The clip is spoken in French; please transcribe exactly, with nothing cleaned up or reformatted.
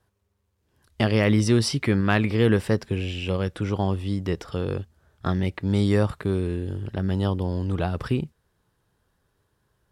Et réaliser aussi que malgré le fait que j'aurais toujours envie d'être euh, un mec meilleur que la manière dont on nous l'a appris,